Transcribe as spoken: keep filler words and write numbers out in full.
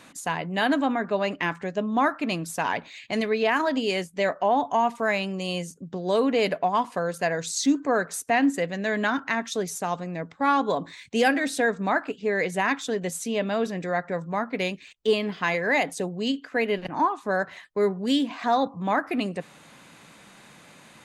side. None of them are going after the marketing side. And the reality is they're all offering these bloated offers that are super expensive, and they're not actually solving their problem. The underserved market here is actually the C M Os and director of marketing in higher ed. So we created an offer where we help marketing departments